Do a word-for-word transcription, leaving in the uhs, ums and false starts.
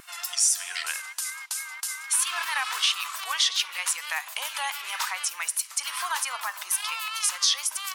и свежее. Северный рабочий. Больше, чем газета. Это необходимость. Телефон отдела подписки пятьдесят шесть